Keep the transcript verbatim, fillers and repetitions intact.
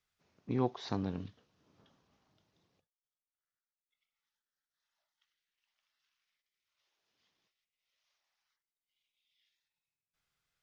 Yok sanırım.